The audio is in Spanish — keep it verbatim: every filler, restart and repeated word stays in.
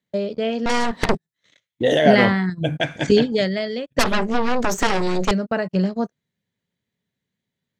Ella es la Ya ella ganó. la sí, ya es la electa, prácticamente, o sea, no entiendo para qué las votaron.